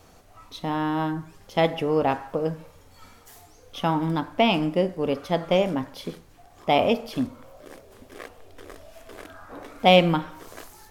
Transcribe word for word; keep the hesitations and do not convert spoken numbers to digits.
자, 자주 rapper chọn na peng gure chade machi te chin tema